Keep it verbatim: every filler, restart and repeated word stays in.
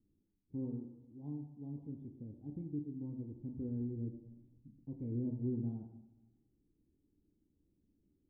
for long long term success. I think this is more of like a temporary like, okay, we have we're not